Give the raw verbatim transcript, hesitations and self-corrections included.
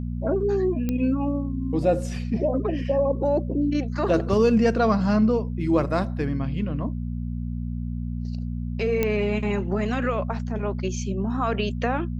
Ay, no. O sea, sí. Ya faltaba poquito. O sea, todo el día trabajando y guardaste, me imagino, ¿no? Eh, bueno, lo, hasta lo que hicimos ahorita,